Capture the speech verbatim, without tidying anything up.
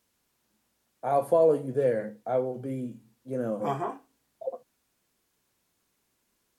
I'll follow you there. I will be, you know. Uh huh.